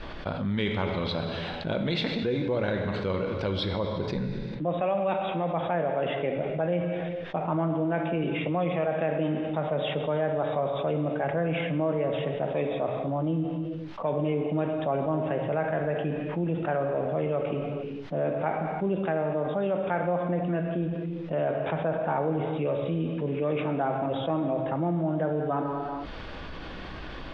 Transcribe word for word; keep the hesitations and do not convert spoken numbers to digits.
میپردازه. میشه که در این باره یک مقدار توضیحات بدین؟ با سلام، وقت شما بخیر آقای شکیب. بله، همان گونه که شما اشاره کردین، پس از شکایت و خواستهای مکرر شماری از شرکت‌های ساختمانی، کابینه حکومت طالبان فیصله کرده که پول قراردادهایی را که پول قراردادهایی را پرداخت می‌کند که پس از تحول سیاسی پروژه‌هایشان در افغانستان ناتمام مانده بود و